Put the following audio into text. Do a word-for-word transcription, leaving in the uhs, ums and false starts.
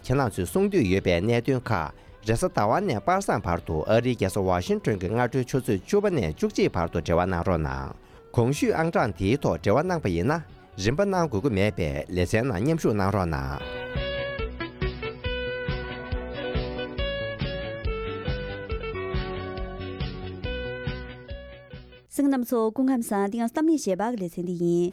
지난주 송도 예배 내dun카 제서 다완네 발산 파르도 어리게서 워싱턴 경아주 초주 주번에 죽지 파르도 제와나로나 공슈 앙장 디토 제와낭베이나 림번낭 구구 매배 레센나 님슈 나로나 승남소 공감사 딩아 삼리 제박 레센디